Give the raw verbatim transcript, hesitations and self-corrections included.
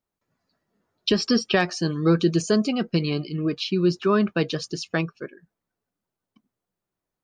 Justice Jackson wrote a dissenting opinion in which he was joined by Justice Frankfurter.